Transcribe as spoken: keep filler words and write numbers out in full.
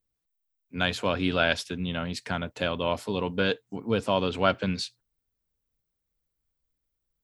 nice while he lasted. You know, he's kind of tailed off a little bit w- with all those weapons.